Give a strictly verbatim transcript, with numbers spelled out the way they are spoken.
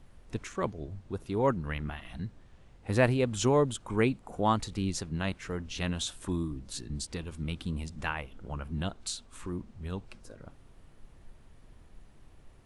The trouble with the ordinary man is that he absorbs great quantities of nitrogenous foods instead of making his diet one of nuts, fruit, milk, et cetera.